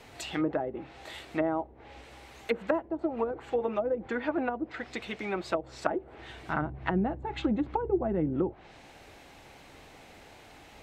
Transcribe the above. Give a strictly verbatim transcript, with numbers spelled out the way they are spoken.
intimidating. Now, if that doesn't work for them though, they do have another trick to keeping themselves safe, uh, and that's actually just by the way they look.